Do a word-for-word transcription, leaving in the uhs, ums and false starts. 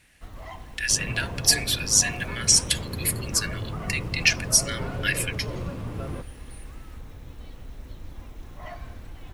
Der Sender beziehungsweise Sendemast trug aufgrund seiner Optik den Spitznamen „Eiffelturm“.